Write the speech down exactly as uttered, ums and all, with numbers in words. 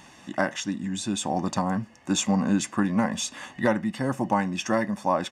actually use this all the time. This one is pretty nice. You got to be careful buying these dragonflies